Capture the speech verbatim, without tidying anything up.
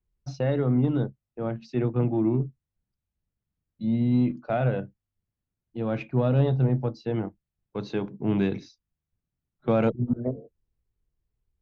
sério, a mina, eu acho que seria o canguru. E, cara, eu acho que o aranha também pode ser, meu. Pode ser um deles. Porque o aranha,